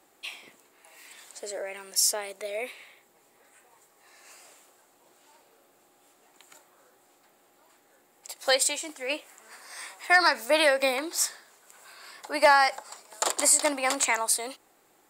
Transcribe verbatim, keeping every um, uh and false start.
It says it right on the side there. It's PlayStation three. Here are my video games. We got, this is going to be on the channel soon.